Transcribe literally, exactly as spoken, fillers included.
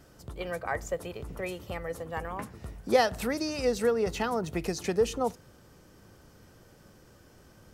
in regards to three D cameras in general? Yeah, three D is really a challenge because traditional